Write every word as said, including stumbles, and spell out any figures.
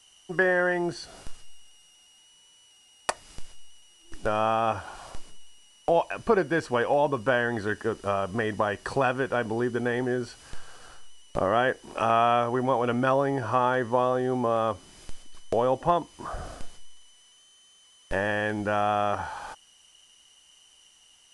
bearings, uh, all, put it this way, all the bearings are uh, made by Clevitt, I believe the name is. All right, uh, we went with a Melling high volume uh, oil pump, and uh,